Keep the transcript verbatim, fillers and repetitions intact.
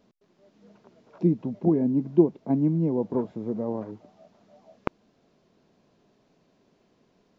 Ты тупой анекдот, а не мне вопросы задавай.